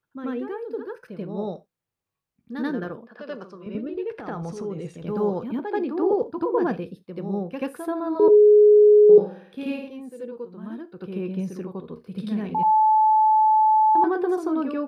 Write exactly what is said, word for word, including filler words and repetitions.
まあ、意外となくても、なんだろう、例えばそのウェブディレクターもそうですけど、やっぱりどうどこまで行ってもお客様の経験すること、まるっと経験することってできないんで、たまたまその業